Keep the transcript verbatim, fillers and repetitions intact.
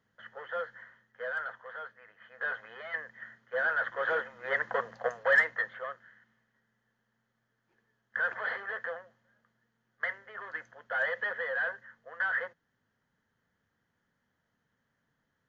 Las cosas, que hagan las cosas dirigidas bien, que hagan las cosas bien con, con buena intención. ¿No es posible que un mendigo diputadete federal, una gente